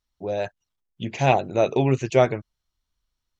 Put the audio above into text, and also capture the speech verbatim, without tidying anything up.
where you can, like all of the dragon